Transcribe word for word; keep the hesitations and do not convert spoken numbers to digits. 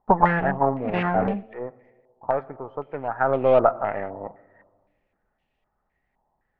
معاهم ومش عارف ايه. خلاص كنت وصلت للمرحلة اللي هو لأ يعني